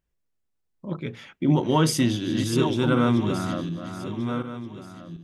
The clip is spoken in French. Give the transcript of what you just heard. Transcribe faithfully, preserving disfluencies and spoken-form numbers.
Ok. Et moi, moi aussi, j'ai j'ai- j'ai la même, euh,